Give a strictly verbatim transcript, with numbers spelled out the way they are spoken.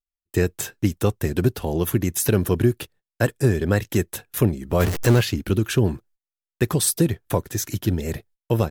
Vite at det du betaler for ditt strømforbruk er øremerket fornybar energiproduksjon. Det koster faktisk ikke mer å være